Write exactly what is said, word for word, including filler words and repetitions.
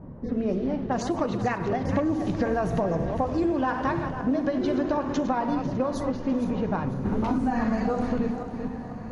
Sumienie, ta suchość w gardle, pojówki, które nas bolą. Po ilu latach my będziemy to odczuwali w związku z tymi wyziewami? Mam znajomego, który